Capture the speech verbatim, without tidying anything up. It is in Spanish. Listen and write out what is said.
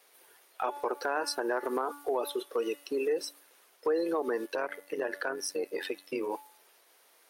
Aportadas al arma o a sus proyectiles, pueden aumentar el alcance efectivo.